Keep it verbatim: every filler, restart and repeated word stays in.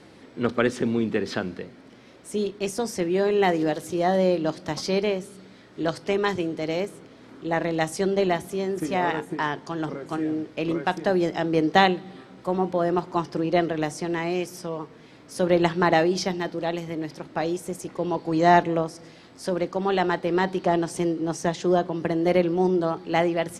nos parece muy interesante. Sí, eso se vio en la diversidad de los talleres, los temas de interés, la relación de la ciencia sí, sí, a, con, los, con el impacto ambiental, cómo podemos construir en relación a eso, sobre las maravillas naturales de nuestros países y cómo cuidarlos, sobre cómo la matemática nos, nos ayuda a comprender el mundo, la diversidad.